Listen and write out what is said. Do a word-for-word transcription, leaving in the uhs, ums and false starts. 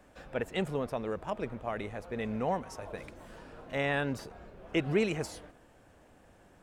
But its influence on the Republican Party has been enormous, I think. And it really has